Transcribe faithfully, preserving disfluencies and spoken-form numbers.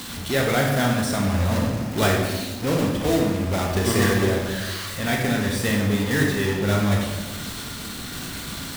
Yeah, but I found this on my own. Like, no one told me about this area. And I can understand being irritated, but I'm like,